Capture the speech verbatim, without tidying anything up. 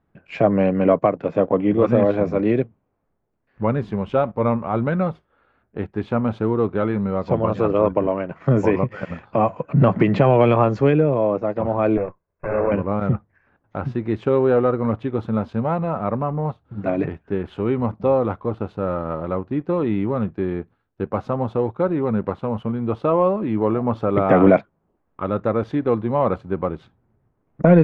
ya me, me lo aparto, o sea, cualquier cosa que vaya a Buenísimo, salir, buenísimo. Ya por al al menos este, ya me aseguro que alguien me va a somos acompañar nosotros dos por por lo menos, por sí. lo menos. O nos pinchamos con los anzuelos o sacamos algo, pero Por bueno, lo menos. Así que yo voy a hablar con los chicos en la semana, armamos, dale, este, subimos todas las cosas a- al autito y bueno, y te, te pasamos a buscar y bueno, y pasamos un lindo sábado y volvemos a la, espectacular. a la tardecita, última hora, si te parece. Dale.